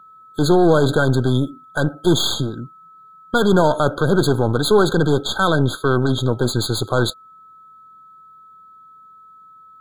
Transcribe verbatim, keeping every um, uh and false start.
is always going to be an issue. Maybe not a prohibitive one, but it's always going to be a challenge for a regional business as opposed